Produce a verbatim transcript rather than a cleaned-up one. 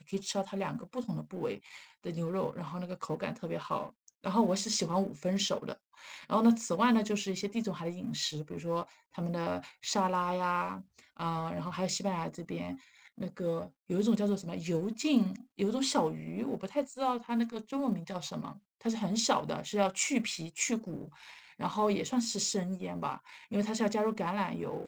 可以吃到它两个不同的部位的牛肉，然后那个口感特别好。然后我是喜欢五分熟的。然后呢，此外呢，就是一些地中海的饮食，比如说他们的沙拉呀，啊、然后还有西班牙这边那个有一种叫做什么油浸，有一种小鱼，我不太知道它那个中文名叫什么，它是很小的，是要去皮去骨，然后也算是生腌吧，因为它是要加入橄榄油，